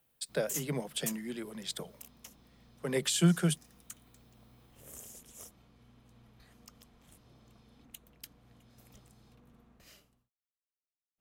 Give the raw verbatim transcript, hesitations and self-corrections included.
der ikke må optage nye elever næste år. På N E X Sydkyst